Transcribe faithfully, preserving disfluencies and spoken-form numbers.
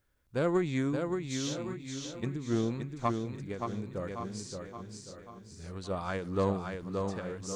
There were you, there were you, there were you in the room, in the talking room, together in the darkness. There was I alone, I alone,